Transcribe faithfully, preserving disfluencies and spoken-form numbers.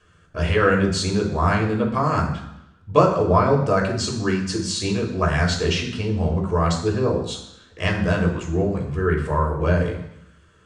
A heron had seen it lying in a pond, but a wild duck and some reeds had seen it last as she came home across the hills, and then it was rolling very far away.